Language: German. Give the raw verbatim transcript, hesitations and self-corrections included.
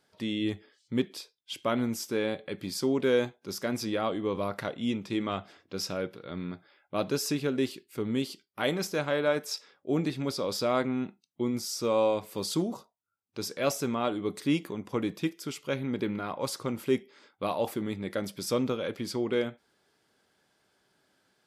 Die mit spannendste Episode das ganze Jahr über war K I ein Thema, deshalb ähm, war das sicherlich für mich eines der Highlights und ich muss auch sagen, unser Versuch, das erste Mal über Krieg und Politik zu sprechen mit dem Nahostkonflikt, war auch für mich eine ganz besondere Episode.